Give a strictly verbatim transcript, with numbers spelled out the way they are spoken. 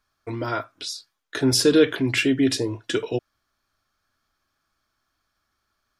maps, consider contributing to